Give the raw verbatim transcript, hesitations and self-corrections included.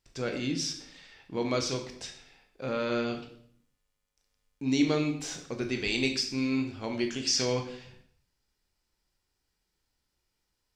da ist, wo man sagt, äh, niemand oder die wenigsten haben wirklich so